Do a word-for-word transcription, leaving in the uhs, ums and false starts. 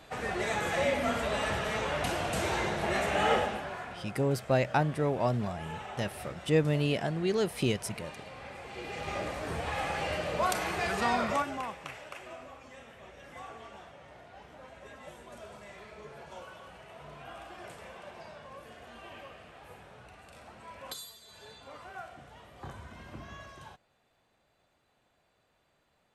He goes by Andro online. They're from Germany and we live here together. There's only one marker.